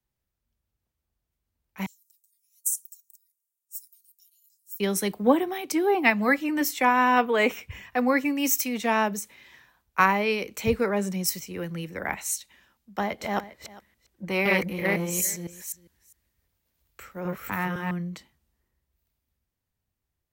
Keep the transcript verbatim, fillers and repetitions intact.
I feels like, what am I doing? I'm working this job. Like I'm working these two jobs. I take what resonates with you and leave the rest. But uh, there is profound